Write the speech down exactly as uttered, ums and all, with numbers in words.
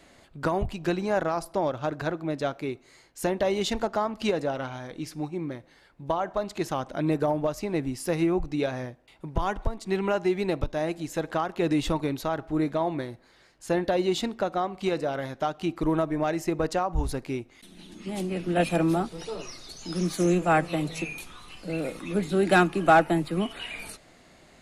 गांव की गलियां, रास्तों और हर घर में जाके सैनिटाइजेशन का काम किया जा रहा है। इस मुहिम में बाढ़ पंच के साथ अन्य गांववासियों ने भी सहयोग दिया है। बाढ़ पंच निर्मला देवी ने बताया कि सरकार के आदेशों के अनुसार पूरे गांव में सैनिटाइजेशन का काम किया जा रहा है ताकि कोरोना बीमारी से बचाव हो सके। मैं निर्मला शर्मा घुनसोई वार्ड पंच, घुनसोई गांव की वार्ड पंच हूँ।